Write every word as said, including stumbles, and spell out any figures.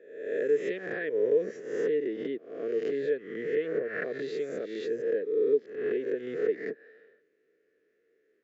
At the same time, most edit on occasion refrain from publishing submissions that look blatantly fake.